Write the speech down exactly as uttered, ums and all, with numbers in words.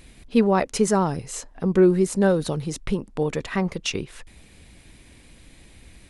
He wiped his eyes and blew his nose on his pink-bordered handkerchief.